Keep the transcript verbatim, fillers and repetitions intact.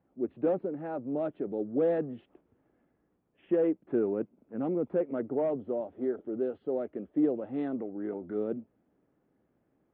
which doesn't have much of a wedged shape to it. And I'm going to take my gloves off here for this so I can feel the handle real good.